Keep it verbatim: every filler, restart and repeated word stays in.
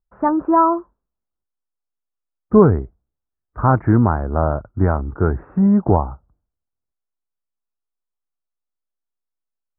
香蕉？对，他只买了两个西瓜。